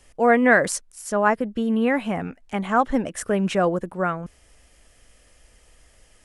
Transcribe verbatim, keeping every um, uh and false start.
or a nurse, so I could be near him and help him," exclaimed Joe with a groan.